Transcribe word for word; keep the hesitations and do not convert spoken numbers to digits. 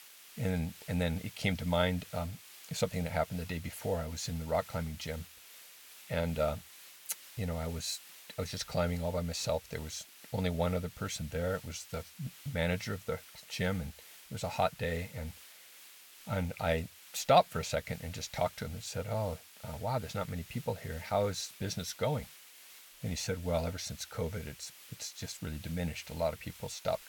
And and then it came to mind um, something that happened the day before. I was in the rock climbing gym, and uh, you know, I was I was just climbing all by myself. There was only one other person there. It was the manager of the gym, and it was a hot day. And and I stopped for a second and just talked to him and said, "Oh, uh, wow, there's not many people here. How is business going?" And he said, "Well, ever since COVID, it's it's just really diminished. A lot of people stopped